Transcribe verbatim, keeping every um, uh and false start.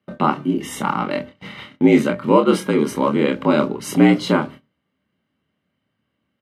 pa i Save. Nizak vodostaj uslovio je pojavu smeća